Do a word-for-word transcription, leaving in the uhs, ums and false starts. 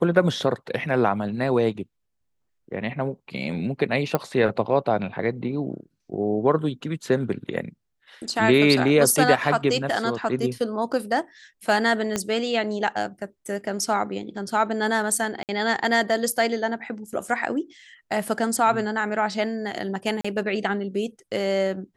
كل ده مش شرط احنا اللي عملناه واجب. يعني احنا ممكن ممكن اي شخص يتغاضى عن الحاجات دي و... وبرضه يكيب ات سيمبل يعني. مش عارفة ليه بصراحة. ليه بص انا ابتدي احجب اتحطيت نفسي انا اتحطيت وابتدي. في الموقف ده. فانا بالنسبة لي يعني لا، كانت كان صعب، يعني كان صعب ان انا مثلا، يعني انا انا ده الستايل اللي انا بحبه في الافراح قوي. آه، فكان صعب ان انا اعمله عشان المكان هيبقى بعيد عن البيت. آه،